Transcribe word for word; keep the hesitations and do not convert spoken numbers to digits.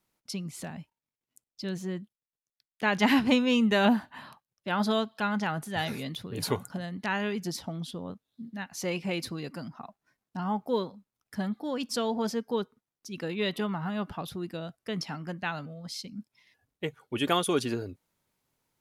竞赛，就是大家拼命的，比方说刚刚讲的自然语言处理好，可能大家就一直冲说那谁可以处理的更好，然后过可能过一周或是过几个月就马上又跑出一个更强更大的模型。欸、我觉得刚刚说的其实很